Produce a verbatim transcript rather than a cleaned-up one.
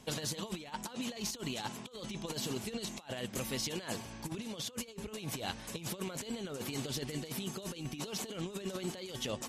de Segovia, Ávila y Soria. Todo tipo de soluciones para el profesional. Cubrimos Soria y provincia. Infórmate en el novecientos setenta y cinco veintidós cero nueve noventa y ocho